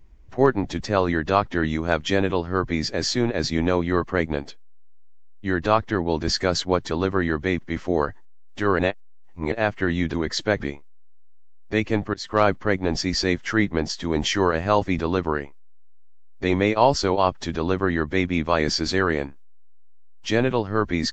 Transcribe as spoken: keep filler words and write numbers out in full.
Important to tell your doctor you have genital herpes as soon as you know you're pregnant. Your doctor will discuss what to deliver your babe before, during, and after you do expecting. They can prescribe pregnancy-safe treatments to ensure a healthy delivery. They may also opt to deliver your baby via cesarean. Genital herpes